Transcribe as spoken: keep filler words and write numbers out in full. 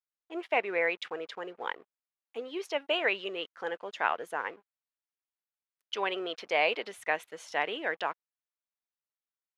in February twenty twenty-one and used a very unique clinical trial design. Joining me today to discuss this study are Doctor